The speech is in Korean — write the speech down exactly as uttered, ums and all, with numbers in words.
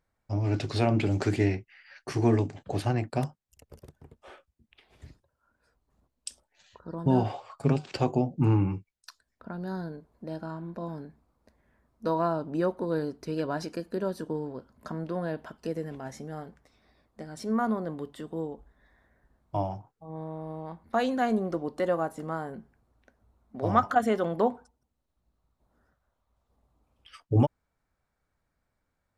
아무래도 그 사람들은 그게 그걸로 먹고 사니까. 그러면 뭐 그렇다고. 음. 그러면 내가 한번 너가 미역국을 되게 맛있게 끓여주고 감동을 받게 되는 맛이면 내가 십만 원은 못 주고 어. 어 파인다이닝도 못 데려가지만 뭐 어. 오마카세 정도?